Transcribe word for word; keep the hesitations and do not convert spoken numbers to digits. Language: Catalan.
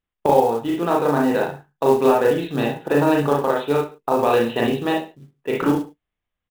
O, dit d'una altra manera, el blaverisme frena la incorporació al valencianisme de Cru.